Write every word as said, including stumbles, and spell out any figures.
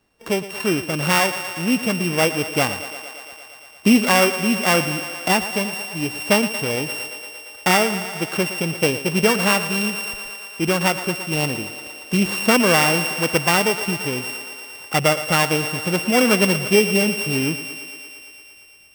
proof on how we can be right with God. These are, these are the essence, the essentials of the Christian faith. If we don't have these, we don't have Christianity. These summarize what the Bible teaches about salvation. So this morning we're going to dig into